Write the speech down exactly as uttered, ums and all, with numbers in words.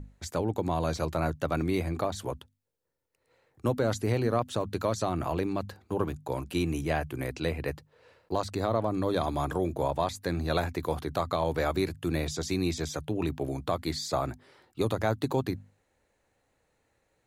sitä ulkomaalaiselta näyttävän miehen kasvot. Nopeasti Heli rapsautti kasaan alimmat, nurmikkoon kiinni jäätyneet lehdet, laski haravan nojaamaan runkoa vasten ja lähti kohti takaovea virttyneessä sinisessä tuulipuvun takissaan, jota käytti koti